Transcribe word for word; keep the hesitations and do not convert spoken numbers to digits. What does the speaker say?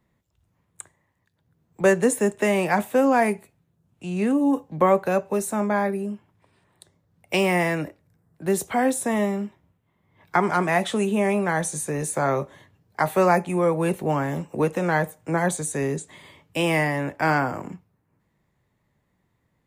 But this is the thing. I feel like you broke up with somebody and this person, I'm, I'm actually hearing narcissist. So I feel like you were with one, with a nar- narcissist. And um,